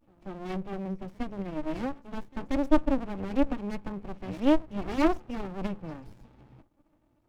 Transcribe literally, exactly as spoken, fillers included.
En la implementació d'una idea, les patents de programari permeten protegir idees i algoritmes.